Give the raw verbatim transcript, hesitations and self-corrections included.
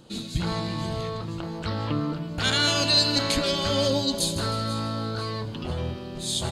Be out in the cold.